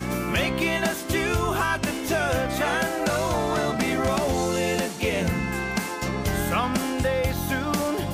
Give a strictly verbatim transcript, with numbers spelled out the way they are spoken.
making us too hard to touch. I know we'll be rolling again someday soon.